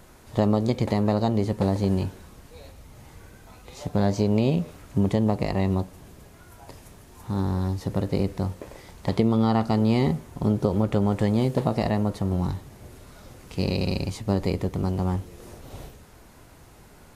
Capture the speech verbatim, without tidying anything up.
remote-nya ditempelkan di sebelah sini, di sebelah sini, kemudian pakai remote. Nah, seperti itu. Jadi mengarahkannya untuk mode-modenya itu pakai remote semua. Oke, seperti itu teman-teman.